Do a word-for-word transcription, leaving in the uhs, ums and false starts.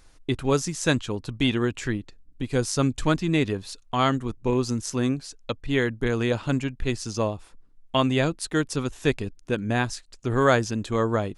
It was essential to beat a retreat, because some twenty natives, armed with bows and slings, appeared barely a hundred paces off, on the outskirts of a thicket that masked the horizon to our right.